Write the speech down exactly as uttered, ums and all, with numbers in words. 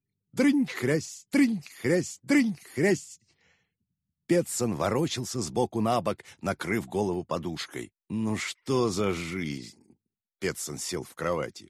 Дрынь-хрясь, дрынь-хрясь, дрынь-хрясь. Петсон ворочался сбоку на бок, накрыв голову подушкой. «Ну что за жизнь?» Петсон сел в кровати.